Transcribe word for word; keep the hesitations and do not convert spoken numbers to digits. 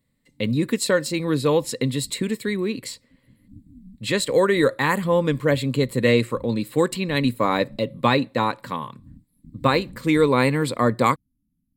and you could start seeing results in just two to three weeks. Just order your at-home impression kit today for only fourteen ninety-five dollars at Byte dot com. Byte clear liners are doc-